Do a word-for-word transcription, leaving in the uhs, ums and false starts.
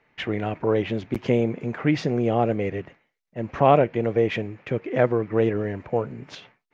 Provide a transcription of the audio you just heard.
manufacturing operations became increasingly automated, and product innovation took ever greater importance.